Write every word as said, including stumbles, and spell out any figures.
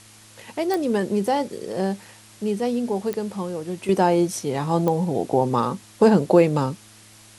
哎，那你们你在呃你在英国会跟朋友就聚到一起，然后弄火锅吗？会很贵吗？